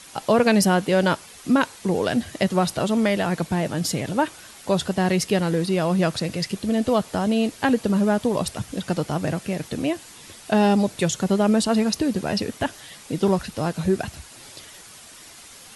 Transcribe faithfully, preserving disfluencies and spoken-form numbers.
organisaationa mä luulen, että vastaus on meille aika päivän selvä, koska tämä riskianalyysi ja ohjaukseen keskittyminen tuottaa niin älyttömän hyvää tulosta, jos katsotaan verokertymiä. Öö, mutta jos katsotaan myös asiakastyytyväisyyttä, niin tulokset on aika hyvät.